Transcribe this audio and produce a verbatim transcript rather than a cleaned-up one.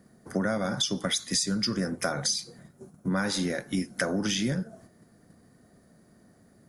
Incorporava supersticions orientals, màgia i teúrgia.